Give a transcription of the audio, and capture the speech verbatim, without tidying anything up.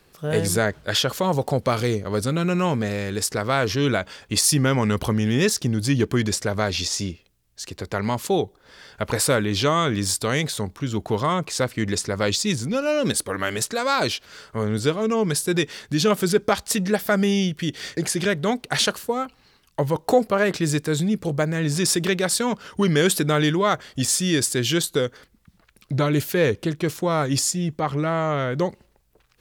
Frère. Exact. À chaque fois, on va comparer. On va dire, non, non, non, mais l'esclavage, eux, là, ici même, on a un premier ministre qui nous dit qu'il n'y a pas eu d'esclavage ici. Ce qui est totalement faux. Après ça, les gens, les historiens qui sont plus au courant, qui savent qu'il y a eu de l'esclavage ici, ils disent, non, non, non, mais c'est pas le même esclavage. On va nous dire, oh non, mais c'était des, des gens qui faisaient partie de la famille, puis X Y. Donc, à chaque fois, on va comparer avec les États-Unis pour banaliser. Ségrégation, oui, mais eux, c'était dans les lois. Ici, c'était juste dans les faits. Quelquefois, ici, par là. Donc,